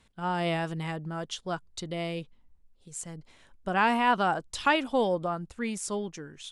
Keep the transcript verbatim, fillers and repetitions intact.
"I haven't had much luck today," he said, "but I have a tight hold on three soldiers.